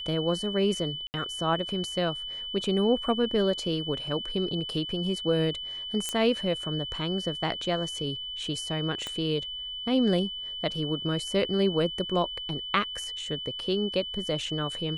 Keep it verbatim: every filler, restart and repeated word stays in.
There was a reason, outside of himself, which in all probability would help him in keeping his word, and save her from the pangs of that jealousy she so much feared, namely, that he would most certainly wed the block and axe should the king get possession of him.